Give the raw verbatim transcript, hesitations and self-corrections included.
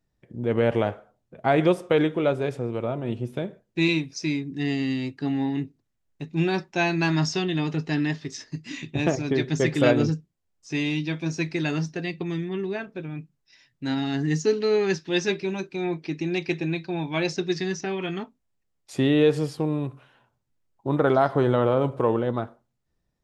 de verla. Hay dos películas de esas, ¿verdad? ¿Me dijiste? Sí, sí, eh, como un- una está en Amazon y la otra está en Netflix. Eso, yo Qué, qué pensé que las dos, extraño. est- sí, yo pensé que las dos estarían como en el mismo lugar, pero no, eso es, lo, es por eso que uno como que tiene que tener como varias opciones ahora, ¿no? Sí, eso es un, un relajo y la verdad un problema.